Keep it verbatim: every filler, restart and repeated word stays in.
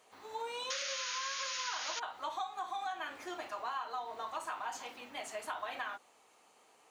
อุ้ยแล้วแบบเราห้องเราห้องอันนั้นคือเหมือนกับว่าเราเราก็สามารถใช้ฟิตเนสใช้สระว่ายน้ำ